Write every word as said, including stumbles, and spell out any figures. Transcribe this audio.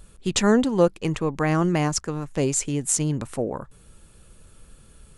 He turned to look into a brown mask of a face he had seen before.